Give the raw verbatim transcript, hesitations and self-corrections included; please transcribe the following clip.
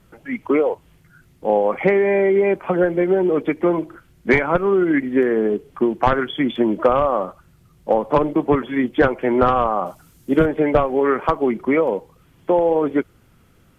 수도 있고요. 어, 해외에 파견되면 어쨌든 뇌하를 이제 그 받을 수 있으니까 어, 돈도 벌 수 있지 않겠나 이런 생각을 하고 있고요. 또 이제